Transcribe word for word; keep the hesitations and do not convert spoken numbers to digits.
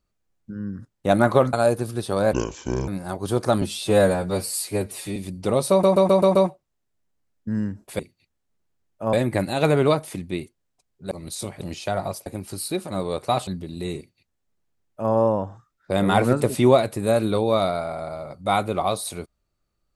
مم. يعني انا كنت على طفل شوارع. انا ما كنتش بطلع من الشارع، بس كانت في, في الدراسه. امم. اه. فاهم، كان اغلب الوقت في البيت. لا، من الصبح من الشارع اصلا، لكن في الصيف انا ما بطلعش بالليل. اه. طب فاهم، عارف انت بمناسبة. في وقت ده اللي هو بعد العصر.